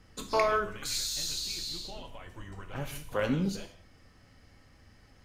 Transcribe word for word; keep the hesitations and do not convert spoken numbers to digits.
Sparks. I have friends?